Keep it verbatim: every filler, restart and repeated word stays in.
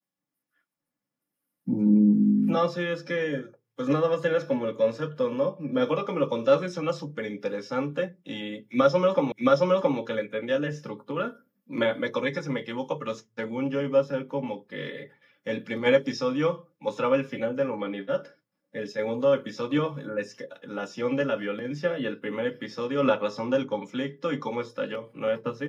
Mm. No, sí, es que pues nada más tenías como el concepto, ¿no? Me acuerdo que me lo contaste y suena súper interesante y más o menos como, más o menos como que le entendía la estructura. Me, me corrige si me equivoco, pero según yo iba a ser como que el primer episodio mostraba el final de la humanidad, el segundo episodio la escalación de la violencia y el primer episodio la razón del conflicto y cómo estalló, ¿no es así?